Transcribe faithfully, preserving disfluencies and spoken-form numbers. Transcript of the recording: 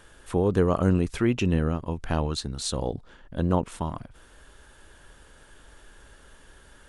For there are only three genera of powers in the soul, and not five.